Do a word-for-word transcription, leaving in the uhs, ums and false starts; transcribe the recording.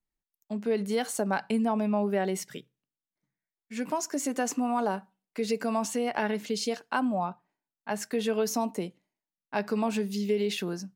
On peut le dire, ça m'a énormément ouvert l'esprit. Je pense que c'est à ce moment-là que j'ai commencé à réfléchir à moi, à ce que je ressentais, à comment je vivais les choses.